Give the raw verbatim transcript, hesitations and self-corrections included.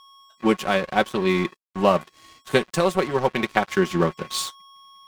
which I absolutely loved. So tell us what you were hoping to capture as you wrote this.